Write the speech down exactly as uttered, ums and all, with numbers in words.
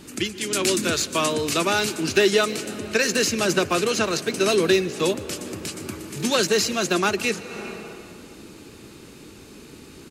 vint-i-una voltes pel davant, us dèiem, tres dècimes de Pedrosa respecte de Lorenzo, dues dècimes de Márquez